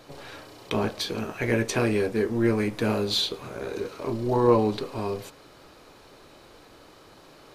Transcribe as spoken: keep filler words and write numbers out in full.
But uh, I got to tell you, it really does uh, a world of